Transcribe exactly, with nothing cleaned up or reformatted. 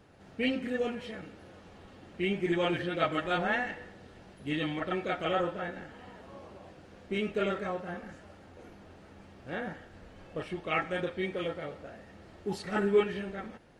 Pink revolution. Pink revolution का मतलब है ये जो मटन का कलर होता है ना, पिंक कलर का होता है ना, है? पशु काटते हैं तो पिंक कलर का होता है, उसका रिवॉल्यूशन करना।